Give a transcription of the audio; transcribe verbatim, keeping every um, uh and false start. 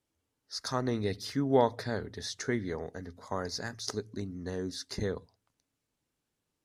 Scanning a Q R code is trivial and requires absolutely no skill.